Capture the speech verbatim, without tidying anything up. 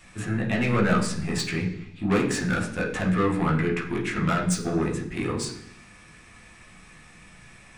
Than anyone else in history, he wakes in us that temper of wonder to which romance always appeals.